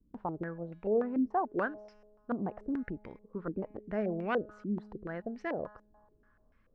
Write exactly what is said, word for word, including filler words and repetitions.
The farmer was a boy himself once, not like some people who forget that they once used to play themselves.